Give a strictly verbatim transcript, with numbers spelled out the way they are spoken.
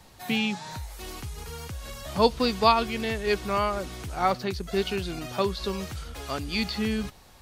be hopefully vlogging it. If not, I'll take some pictures and post them on YouTube.